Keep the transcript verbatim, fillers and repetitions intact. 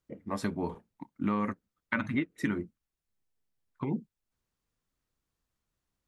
No se pudo. Los Karate Kid sí lo vi. ¿Cómo?